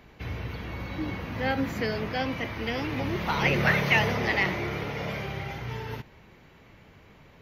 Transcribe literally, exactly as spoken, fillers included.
Cơm sườn, cơm thịt nướng, bún phở gì quá trời luôn rồi nè.